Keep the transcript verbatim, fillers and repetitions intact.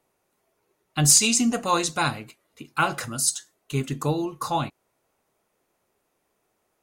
And seizing the boy's bag, the alchemist gave the gold coin.